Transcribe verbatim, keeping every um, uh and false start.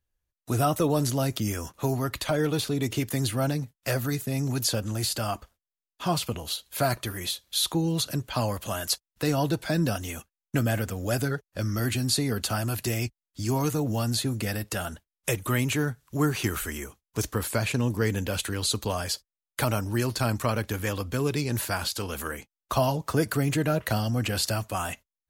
Without the ones like you, who work tirelessly to keep things running, everything would suddenly stop. Hospitals, factories, schools, and power plants, they all depend on you. No matter the weather, emergency, or time of day, you're the ones who get it done. At Grainger, we're here for you with professional-grade industrial supplies. Count on real-time product availability and fast delivery. Call, click Grainger dot com, or just stop by.